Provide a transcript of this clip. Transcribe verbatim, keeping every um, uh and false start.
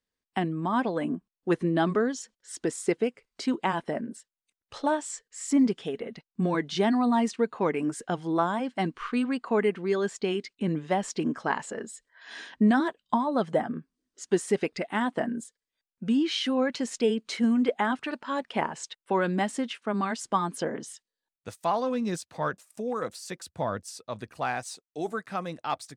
and modeling with numbers specific to Athens, plus syndicated, more generalized recordings of live and pre-recorded real estate investing classes, not all of them specific to Athens. Be sure to stay tuned after the podcast for a message from our sponsors. The following is part four of six parts of the class Overcoming Obstacles